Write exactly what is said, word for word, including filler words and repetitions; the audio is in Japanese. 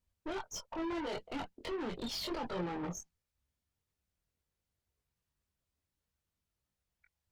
いや、そこまで、いや、多分一緒だと思います。